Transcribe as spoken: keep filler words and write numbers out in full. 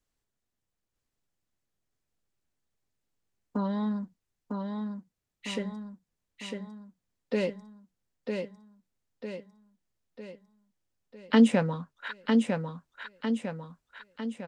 哦哦是是，对对对对，安全吗？安全吗？安全吗？安全。